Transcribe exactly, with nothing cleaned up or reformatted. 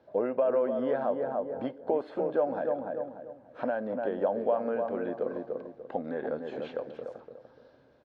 올바로 이해하고 믿고 순종하여 하나님께 영광을 돌리도록 복 내려 주시옵소서.